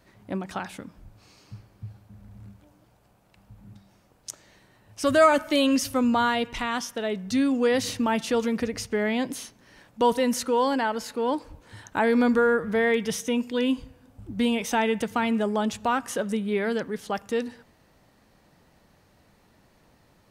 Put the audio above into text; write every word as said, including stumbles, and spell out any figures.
in my classroom. So there are things from my past that I do wish my children could experience, both in school and out of school. I remember very distinctly being excited to find the lunchbox of the year that reflected